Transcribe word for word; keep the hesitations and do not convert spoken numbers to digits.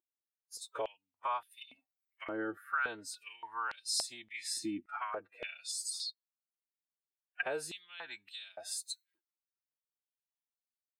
It's called Buffy by our friends over at C B C Podcasts. As you might have guessed,